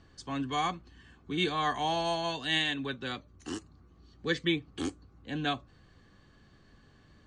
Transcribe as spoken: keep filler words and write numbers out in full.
SpongeBob. We are all in with the Wish Me in the